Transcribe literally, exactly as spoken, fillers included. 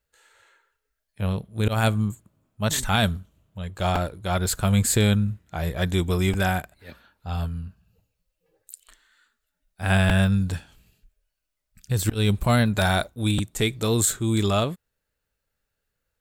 you know, we don't have much time. Like God, God is coming soon. I, I do believe that. Yep. Um, and it's really important that we take those who we love